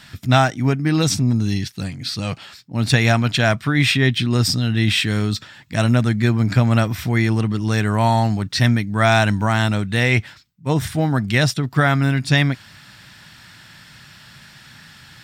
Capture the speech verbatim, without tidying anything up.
If not, you wouldn't be listening to these things. So I want to tell you how much I appreciate you listening to these shows. Got another good one coming up for you a little bit later on with Tim McBride and Brian O'Day, both former guests of Crime and Entertainment.